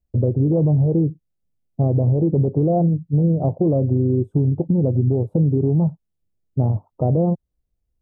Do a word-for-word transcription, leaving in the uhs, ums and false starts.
Baik juga Bang Heri. Nah, Bang Heri kebetulan nih aku lagi suntuk nih, lagi bosen di rumah. Nah, kadang